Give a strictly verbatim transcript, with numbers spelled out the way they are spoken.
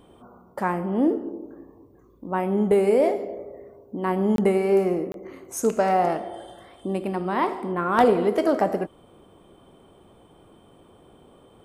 கண், வண்டு, நண்டு. சூப்பர். இன்னைக்கு நம்ம நாலு எழுத்துக்கள் கற்றுக்கிட்டோம்.